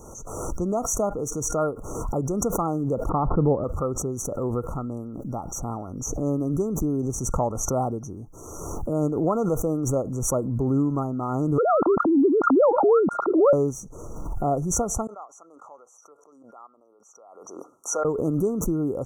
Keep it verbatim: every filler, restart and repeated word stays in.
The next step is to start identifying the possible approaches to overcoming that challenge. And in game theory, this is called a strategy. And one of the things that just like blew my mind was uh, he starts talking about something called a strictly dominated strategy. So in game theory, a